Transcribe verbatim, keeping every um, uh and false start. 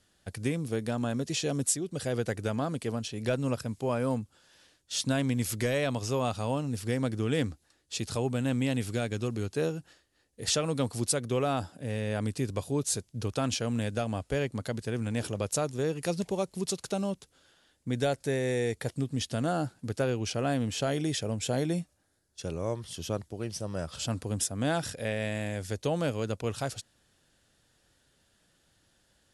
אקדים, וגם האמת היא שהמציאות מחייבת הקדמה, מכיוון שהגענו לכם פה היום שניים מנפגעי המחזור האחרון, הנפגעים הגדולים, שהתחרו ביניהם מי הנפגע הגדול ביותר. השארנו גם קבוצה גדולה אה, אמיתית בחוץ, את דותן שהיום נהדר מהפרק, מכבי תל אביב נניח לבצד, וריכזנו פה רק קבוצות קטנות, מידת אה, קטנות משתנה, בית"ר ירושלים עם שיילי, שלום שיילי. שלום, שושן פורים שמח. שושן פורים שמח, אה, ותומר, אוהד הפועל חיפה.